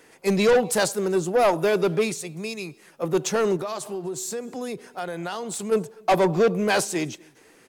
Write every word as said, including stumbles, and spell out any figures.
In the Old Testament as well, there the basic meaning of the term gospel was simply an announcement of a good message.